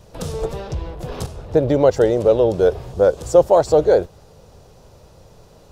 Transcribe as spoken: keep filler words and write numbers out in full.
Didn't do much reading, but a little bit. But so far, so good.